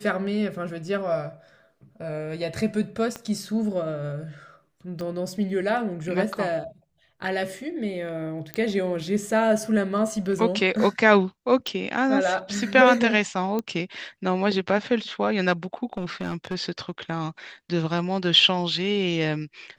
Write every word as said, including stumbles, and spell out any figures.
fermé. Enfin, je veux dire, euh, euh, il y a très peu de postes qui s'ouvrent euh, dans, dans ce milieu-là, donc je reste D'accord. à, à l'affût, mais euh, en tout cas, j'ai, j'ai ça sous la main si Ok, besoin. au cas où. Ok. Ah non, c'est Voilà. super intéressant. Ok. Non, moi, j'ai pas fait le choix. Il y en a beaucoup qui ont fait un peu ce truc-là, hein, de vraiment de changer. Et, euh,